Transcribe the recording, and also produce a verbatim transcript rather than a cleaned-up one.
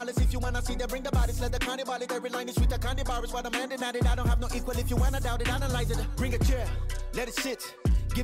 If you wanna see them bring the bodies, let the carnival it. Every line is with the carnival is what I'm ending at it. I don't have no equal if you wanna doubt it, analyze it. Bring a chair, let it sit.